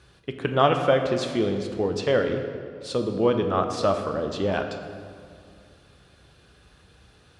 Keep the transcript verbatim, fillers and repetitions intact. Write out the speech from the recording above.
It could not affect his feelings towards Harry, so the boy did not suffer as yet.